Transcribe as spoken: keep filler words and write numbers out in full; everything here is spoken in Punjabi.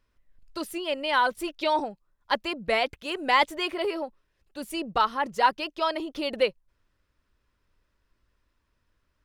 ਤੁਸੀਂ ਇੰਨੇ ਆਲਸੀ ਕਿਉਂ ਹੋ ਅਤੇ ਬੈਠ ਕੇ ਮੈਚ ਦੇਖ ਰਹੇ ਹੋ? ਤੁਸੀਂ ਬਾਹਰ ਜਾ ਕੇ ਕਿਉਂ ਨਹੀਂ ਖੇਡਦੇ?